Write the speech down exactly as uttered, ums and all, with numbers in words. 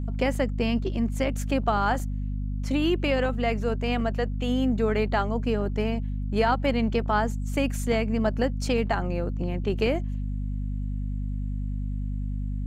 आप कह सकते हैं कि इंसेक्ट्स के पास थ्री पेयर ऑफ लेग्स होते हैं, मतलब तीन जोड़े टांगों के होते हैं, या फिर इनके पास सिक्स लेग मतलब छह टांगे होती हैं। ठीक है।